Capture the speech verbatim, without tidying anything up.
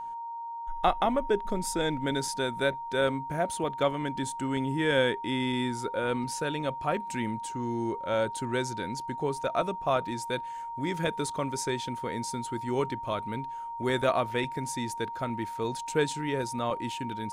I'm a bit concerned, Minister, that um, perhaps what government is doing here is um, selling a pipe dream to uh, to residents, because the other part is that we've had this conversation, for instance, with your department, where there are vacancies that can be filled. Treasury has now issued an